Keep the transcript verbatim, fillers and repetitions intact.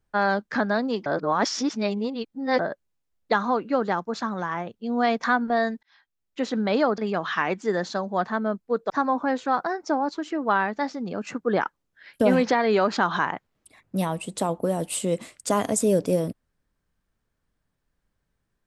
呃，可能你的罗西你你你那，然后又聊不上来，因为他们就是没有里有孩子的生活，他们不懂，他们会说，嗯，走啊，出去玩儿，但是你又去不了，因为对，家里有小孩。你要去照顾，要去家，而且有的人